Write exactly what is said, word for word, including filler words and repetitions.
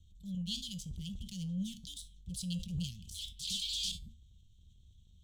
hundiendo las estadísticas de muertos por siniestros viales.